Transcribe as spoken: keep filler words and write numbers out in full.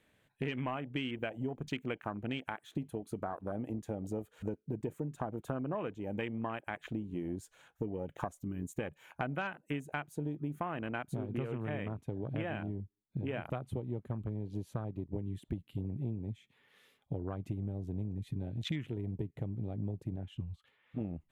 It might be that your particular company actually talks about them in terms of the, the different type of terminology, and they might actually use the word customer instead. And that is absolutely fine and absolutely okay. No, it doesn't okay. really matter whatever yeah. you... Yeah. If that's what your company has decided when you speak in English or write emails in English, you know, it's usually in big companies like multinationals. Hmm.